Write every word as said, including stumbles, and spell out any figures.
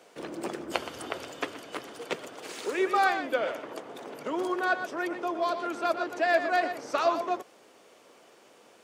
Reminder, do not drink the waters of the Tevre south of